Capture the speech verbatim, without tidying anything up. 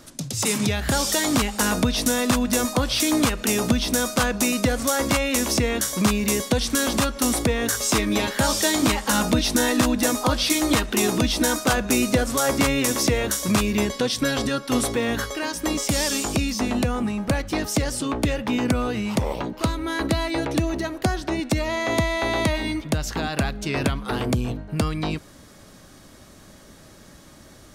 Семья Халка необычна, людям очень непривычно. Победят злодеи всех, в мире точно ждет успех. Семья Халка необычна, людям очень непривычно. Победят злодеи всех, в мире точно ждет успех. Красный, серый и зеленый, братья все супергерои, помогают людям каждый день. Да, с характером они, но не